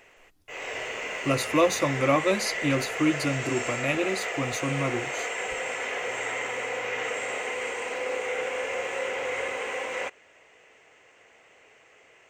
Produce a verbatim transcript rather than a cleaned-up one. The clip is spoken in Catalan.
Les flors són grogues i els fruits en drupa negres quan són madurs.